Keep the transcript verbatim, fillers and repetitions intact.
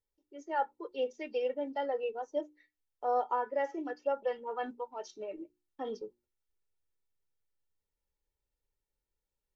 जैसे आपको एक से डेढ़ घंटा लगेगा सिर्फ अ, आगरा से मथुरा वृंदावन पहुंचने में। हाँ जी।